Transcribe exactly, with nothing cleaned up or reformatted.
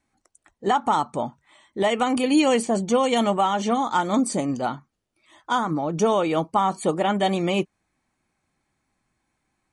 La papo. La evangelio estas gioia novaĵo anoncenda. Amo, gioio, paco, grandanimeco